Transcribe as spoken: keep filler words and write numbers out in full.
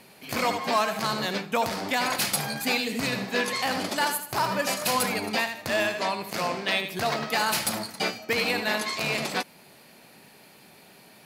Kropp har han en docka, till huvud en plastpapperskorg med ögon från en klocka. Benen är